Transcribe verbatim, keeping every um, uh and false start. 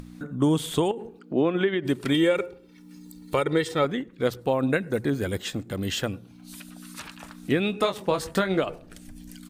do so only with the prior permission of the respondent, that is Election Commission. ఇంత స్పష్టంగా